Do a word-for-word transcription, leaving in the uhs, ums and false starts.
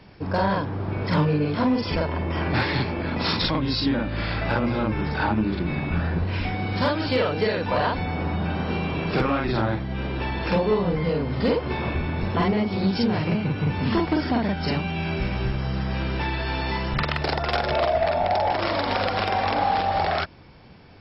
그러니까 정민이 형우 씨가 많다. 정민 씨는 다른 사람들 다 하는 일인데. 정민 씨는 언제 할 거야? 결혼하기 전에. 결혼해 오늘? 만난 지 이 주 만에 프로포즈 받았죠.